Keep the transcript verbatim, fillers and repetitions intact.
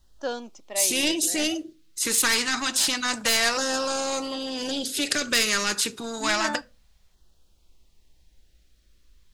bastante para eles, né? Sim, sim. Se sair da rotina dela, ela não, não fica bem. Ela, tipo, ela Não.